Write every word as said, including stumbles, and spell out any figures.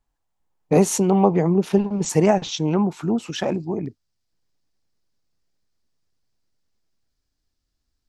تحس ان هم بيعملوا فيلم سريع عشان يلموا فلوس وشقلب وقلب.